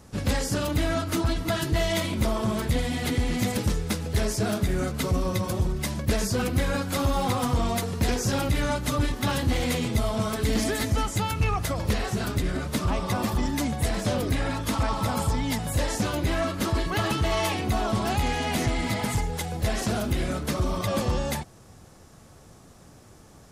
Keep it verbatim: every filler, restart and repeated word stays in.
There's a miracle with my name on it. There's a miracle. There's a miracle. There's a miracle with my name on it. There's a miracle. There's a miracle. I can feel it. There's a miracle. I can see it. There's a miracle with my name on it. There's a miracle.